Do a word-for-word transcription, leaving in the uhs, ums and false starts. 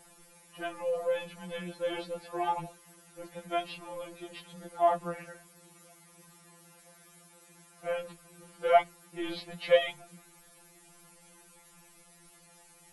General arrangement is there's the throttle, with conventional linkage to the carburetor. And that is the chain.